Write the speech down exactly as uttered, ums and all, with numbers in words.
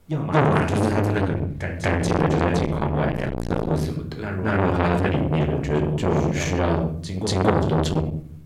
要么就是他真的很干干净的就在镜框外这样子或什么的。那如果他在里面，我觉得就需要经过经过很多重